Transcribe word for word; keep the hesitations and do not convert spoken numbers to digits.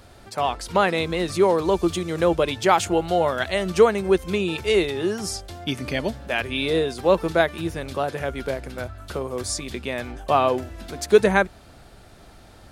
Talks. My name is your local junior nobody, Joshua Moore, and joining with me is... Ethan Campbell. That he is. Welcome back, Ethan. Glad to have you back in the co-host seat again. Uh, it's good to have